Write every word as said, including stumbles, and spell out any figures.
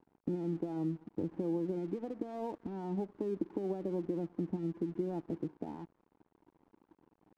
And um, so, so we're going to give it a go. Uh, hopefully the cool weather will give us some time to gear up as a staff.